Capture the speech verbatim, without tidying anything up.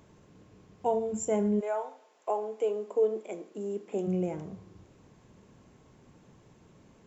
Ong Sam Leong, Ong Teng Koon and Ee Peng Liang